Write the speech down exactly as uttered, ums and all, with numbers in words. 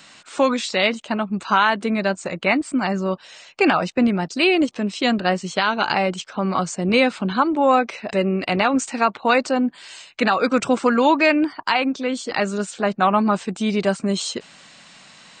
vorgestellt. Ich kann noch ein paar Dinge dazu ergänzen. Also genau, ich bin die Madeleine, ich bin vierunddreißig Jahre alt, ich komme aus der Nähe von Hamburg, bin Ernährungstherapeutin, genau, Ökotrophologin eigentlich. Also das vielleicht auch nochmal für die, die das nicht